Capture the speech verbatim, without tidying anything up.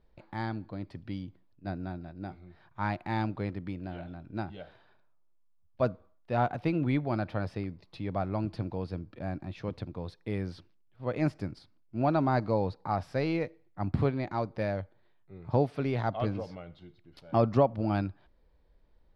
am going to be no, no, no, no. Mm-hmm. I am going to be no, yeah. no, no, no. Yeah. But the, I think we want to try to say to you about long-term goals and, and, and short-term goals is, for instance, one of my goals, I'll say it, I'm putting it out there. Mm. Hopefully it happens. I'll drop mine too, to be fair. I'll drop one.